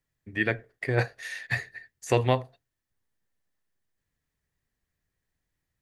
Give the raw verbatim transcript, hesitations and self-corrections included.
دي لك صدمة.